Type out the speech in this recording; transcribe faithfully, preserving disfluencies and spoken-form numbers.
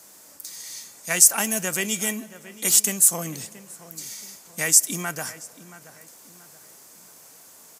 Er ist einer der wenigen echten Freunde. Er ist immer da.